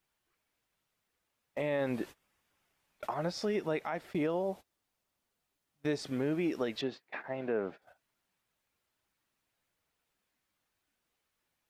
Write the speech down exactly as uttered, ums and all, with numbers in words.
And honestly, like, I feel this movie, like, just kind of